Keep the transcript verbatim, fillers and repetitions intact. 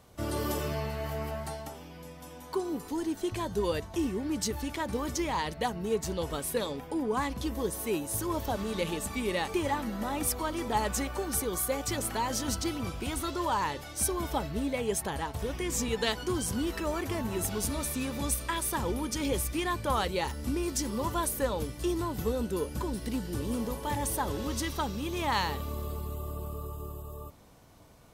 Com o purificador e umidificador de ar da Medinovação, o ar que você e sua família respira terá mais qualidade com seus sete estágios de limpeza do ar. Sua família estará protegida dos micro-organismos nocivos à saúde respiratória. Medinovação, inovando, contribuindo para a saúde familiar.